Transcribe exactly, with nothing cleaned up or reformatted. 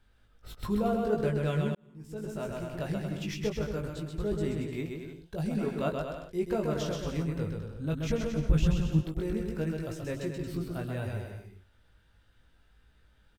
स्थूलांत्र दंडाणू निसलसारखी काही विशिष्ट प्रकारची प्रजैविके काही लोकात एका वर्षापर्यंत लक्षण उपशम उत्प्रेरित करीत असल्याचे दिसून आले आहे.